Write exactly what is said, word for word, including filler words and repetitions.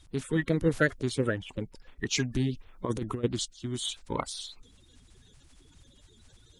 If we can perfect this arrangement, it should be of the greatest use for us.